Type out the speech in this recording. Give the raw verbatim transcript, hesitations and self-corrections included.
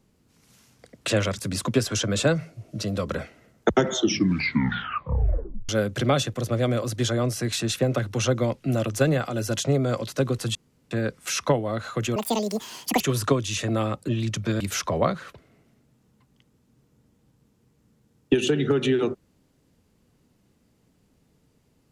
Księże arcybiskupie, słyszymy się? Dzień dobry. Tak, słyszymy się. Że prymasie, porozmawiamy o zbliżających się świętach Bożego Narodzenia, ale zacznijmy od tego, co dzieje się w szkołach. Chodzi o lekcje religii. Czy Kościół zgodzi się na liczby w szkołach? Jeżeli chodzi o